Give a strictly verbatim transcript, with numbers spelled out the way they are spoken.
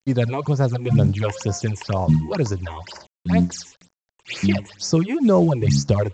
that Knuckles has a million drift just installed. What is it now? X? Shit. So you know when they started